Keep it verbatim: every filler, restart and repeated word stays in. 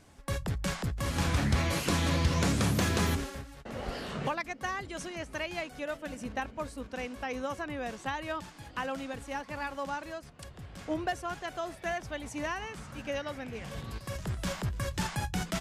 Hola, ¿qué tal? Yo soy Estrella y quiero felicitar por su treinta y dos aniversario a la Universidad Gerardo Barrios. Un besote a todos ustedes, felicidades y que Dios los bendiga.